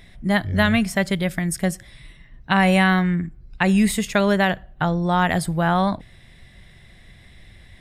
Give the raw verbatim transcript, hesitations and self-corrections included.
That yeah. that makes such a difference, because I um I used to struggle with that a lot as well.